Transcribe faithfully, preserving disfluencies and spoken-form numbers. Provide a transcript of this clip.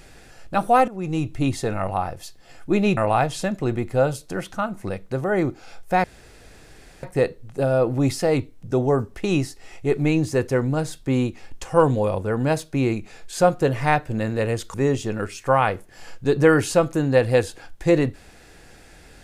Now, why do we need peace in our lives? We need our lives simply because there's conflict. The very fact that uh, we say the word peace, it means that there must be turmoil. There must be a, something happening that has division or strife. That there is something that has pitted